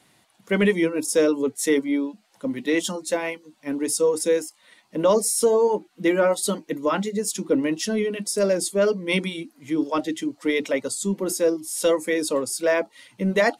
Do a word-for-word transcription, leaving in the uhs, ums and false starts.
Primitive unit cell would save you computational time and resources. And also there are some advantages to conventional unit cell as well. Maybe you wanted to create like a supercell surface or a slab. In that